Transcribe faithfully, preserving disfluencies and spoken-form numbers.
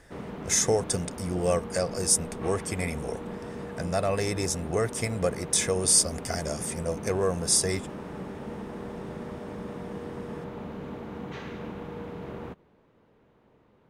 The shortened U R L isn't working anymore. And not only it isn't working, but it shows some kind of, you know, error message.